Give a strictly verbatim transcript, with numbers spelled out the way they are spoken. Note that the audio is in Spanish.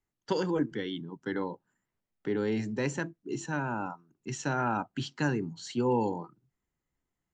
todo es golpe ahí, ¿no? Pero, pero es, da esa, esa, esa pizca de emoción.